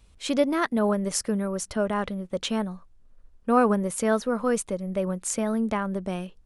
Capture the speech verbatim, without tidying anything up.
She did not know when the schooner was towed out into the channel, nor when the sails were hoisted and they went sailing down the bay.